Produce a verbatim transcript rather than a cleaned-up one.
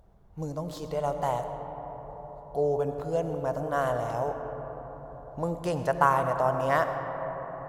มึงต้องคิดได้แล้วแต่กูเป็นเพื่อนมึงมาตั้งนานแล้วมึงเก่งจะตายเนี่ยตอนเนี้ย